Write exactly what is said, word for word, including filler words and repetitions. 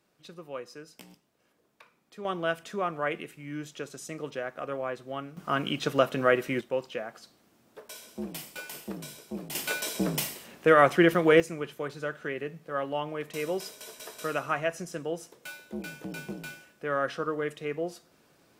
each of the voices. Two on left, two on right if you use just a single jack, otherwise one on each of left and right if you use both jacks. There are three different ways in which voices are created. There are long wave tables for the hi-hats and cymbals. There are shorter wave tables